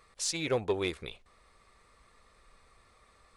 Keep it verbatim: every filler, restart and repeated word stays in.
See, you don't believe me.